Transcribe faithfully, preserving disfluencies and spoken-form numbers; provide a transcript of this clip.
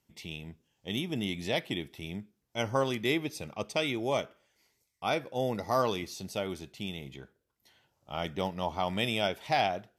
team and even the executive team at Harley-Davidson. I'll tell you what, I've owned Harleys since I was a teenager. I don't know how many I've had,